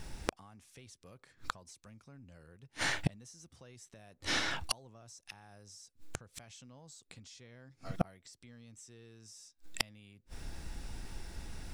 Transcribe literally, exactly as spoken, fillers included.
on Facebook called Sprinkler Nerd, and this is a place that all of us as professionals can share our experiences, any